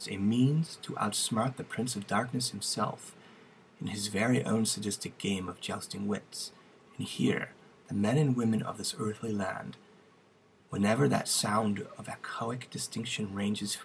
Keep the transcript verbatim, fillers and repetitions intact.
a means to outsmart the Prince of Darkness himself in his very own sadistic game of jousting wits. And here, the men and women of this earthly land, whenever that sound of echoic distinction ranges